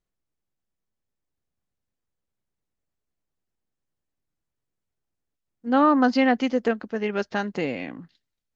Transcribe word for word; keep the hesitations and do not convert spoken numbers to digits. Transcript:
No, más bien a ti te tengo que pedir bastante.